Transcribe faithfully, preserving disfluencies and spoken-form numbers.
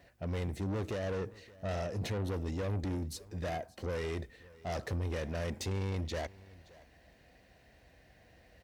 I mean, if you look at it uh, in terms of the young dudes that played, uh, coming at nineteen, Jack